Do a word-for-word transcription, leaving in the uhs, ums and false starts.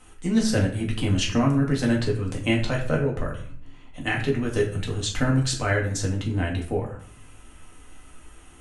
In the Senate, he became a strong representative of the anti-federal party and acted with it until his term expired in seventeen ninety-four.